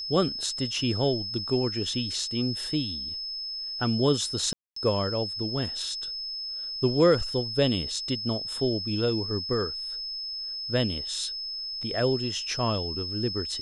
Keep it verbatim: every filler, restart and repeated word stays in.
Once did she hold the gorgeous East in fee, and was the safeguard of the West. The worth of Venice did not fall below her birth. Venice, the eldest child of liberty.